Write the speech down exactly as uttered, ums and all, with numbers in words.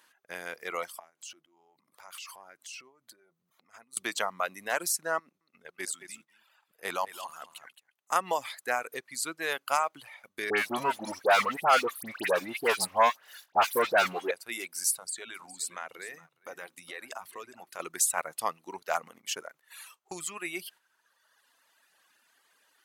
ارائه خواهد شد و پخش خواهد شد هنوز به جمع‌بندی نرسیدم، به زودی اعلام خواهم کرد. اما در اپیزود قبل به دوم گروه درمانی پرداختیم که در یکی از اونها افراد در موقعیت‌های اگزیستانسیال روزمره و در دیگری افراد مبتلا به سرطان گروه درمانی می‌شدند. حضور یک